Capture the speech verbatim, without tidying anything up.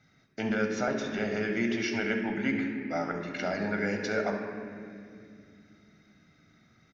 In der Zeit der Helvetischen Republik waren die kleinen Räte ab